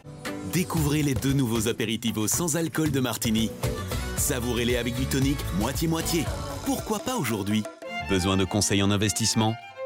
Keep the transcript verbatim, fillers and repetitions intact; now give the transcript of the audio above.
Découvrez les deux nouveaux apéritivos sans alcool de Martini. Savourez-les avec du tonic moitié-moitié. Pourquoi pas aujourd'hui? Besoin de conseils en investissement?